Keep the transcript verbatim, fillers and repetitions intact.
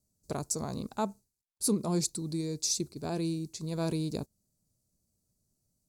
spracovaním. A sú mnohé štúdie, či štípky variť, či nevariť. A